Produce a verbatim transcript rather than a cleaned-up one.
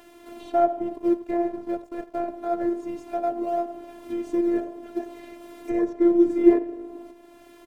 Chapitre quinze, verset vingt-six à la gloire du Seigneur. Est-ce que vous y êtes?